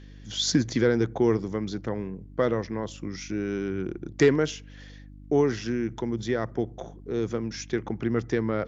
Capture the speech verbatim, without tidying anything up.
Se estiverem de acordo, vamos então para os nossos uh, temas. Hoje, como eu dizia há pouco, uh, vamos ter como primeiro tema